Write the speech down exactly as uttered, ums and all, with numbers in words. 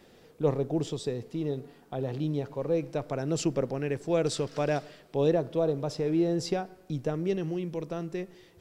los recursos se destinen a las líneas correctas, para no superponer esfuerzos, para poder actuar en base a evidencia, y también es muy importante